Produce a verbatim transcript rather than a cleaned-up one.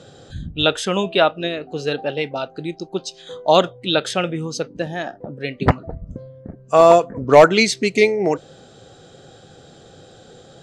लक्षणों की आपने कुछ देर पहले ही बात करी, तो कुछ और लक्षण भी हो सकते हैं ब्रेन ट्यूमर? Broadly speaking